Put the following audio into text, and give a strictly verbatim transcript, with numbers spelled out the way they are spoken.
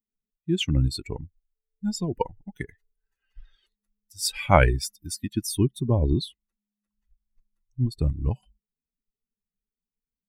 Hier ist schon der nächste Turm. Ja, sauber. Okay. Das heißt, es geht jetzt zurück zur Basis. Wo ist da ein Loch?